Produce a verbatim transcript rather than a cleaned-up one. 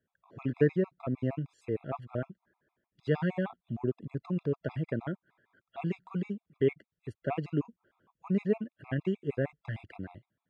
ᱦᱩᱞᱜᱟᱹᱨᱤᱭᱟᱹ ᱠᱟᱹᱢᱤᱭᱟᱱ ᱥᱮ ᱟᱯᱷᱜᱟᱱ ᱡᱟᱦᱟᱸᱭᱟᱜ ᱢᱩᱲᱩᱫ ᱧᱩᱛᱩᱢ ᱫᱚ ᱛᱟᱦᱮᱸ ᱠᱟᱱᱟ ᱟᱞᱤ ᱠᱩᱞᱤ ᱵᱮᱜ ᱤᱥᱛᱟᱡᱞᱩ, ᱩᱱᱤ ᱨᱮᱱ ᱨᱟᱸᱰᱤ ᱮᱨᱟᱭ ᱛᱟᱦᱮᱸ ᱠᱟᱱᱟᱭ।